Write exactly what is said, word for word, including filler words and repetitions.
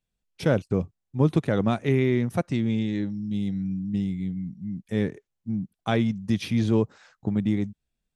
Certo, molto chiaro, ma e, infatti mi, mi- mi- eh, mh, hai deciso, come dire,